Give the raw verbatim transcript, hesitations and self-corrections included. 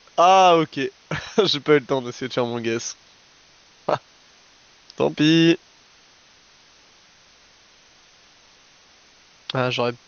Ah, ok. J'ai pas eu le temps d'essayer de faire mon guess. Ah, tant pis. Ah, j'aurais